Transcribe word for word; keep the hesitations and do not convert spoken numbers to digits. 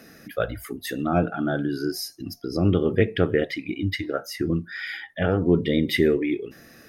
war die Funktionalanalysis, insbesondere vektorwertige Integration, Ergodentheorie und